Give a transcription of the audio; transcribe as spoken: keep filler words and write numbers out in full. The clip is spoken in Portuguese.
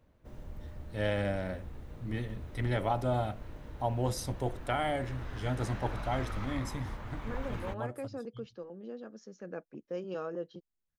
É, me, tem me levado a almoços um pouco tarde, jantas um pouco tarde também, assim. Mas é Eu bom, é moro fora questão de do... costume, já já você se adapta. E olha, eu te